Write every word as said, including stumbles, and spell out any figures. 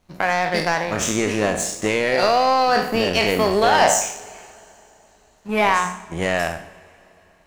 In front of everybody. When she gives you that stare. Oh, it's the, it's the look. Yeah. Yeah.